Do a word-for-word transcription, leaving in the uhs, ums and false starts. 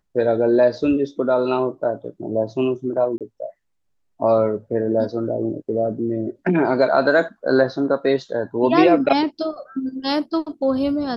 फिर अगर लहसुन जिसको डालना होता है तो उसमें लहसुन उसमें डाल देता है। और फिर लहसुन डालने के बाद में अगर अदरक लहसुन का पेस्ट है तो वो भी यार आप डाल। मैं तो मैं तो पोहे में